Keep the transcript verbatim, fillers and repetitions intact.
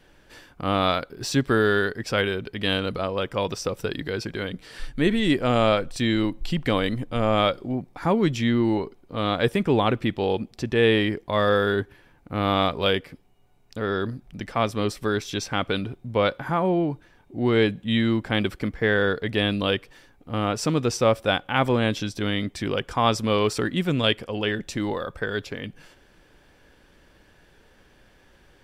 Uh, super excited again about like all the stuff that you guys are doing. Maybe uh, to keep going, uh, how would you, uh, I think a lot of people today are uh, like, or the Cosmos verse just happened, but how would you kind of compare again, like uh, some of the stuff that Avalanche is doing to like Cosmos or even like a layer two or a parachain?